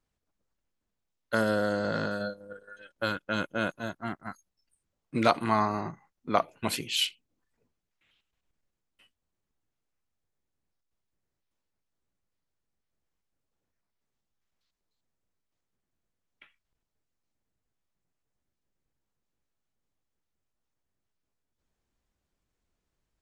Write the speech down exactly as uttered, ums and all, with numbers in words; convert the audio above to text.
آه آه آه آه آه آه. آه. لا ما لا ما فيش.